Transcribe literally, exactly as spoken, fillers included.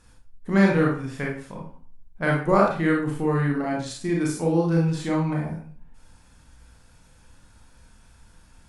Commander of the faithful, I have brought here before your majesty this old and this young man.